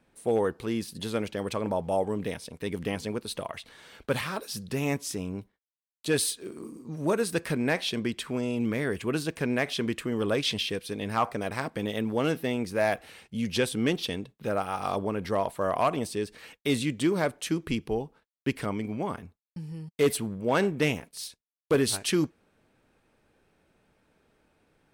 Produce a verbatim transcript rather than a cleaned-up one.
forward, please just understand we're talking about ballroom dancing. Think of Dancing with the Stars. But how does dancing just, what is the connection between marriage? What is the connection between relationships, and, and how can that happen? And one of the things that you just mentioned that I, I want to draw for our audiences is you do have two people becoming one. Mm-hmm. It's one dance, but it's right. two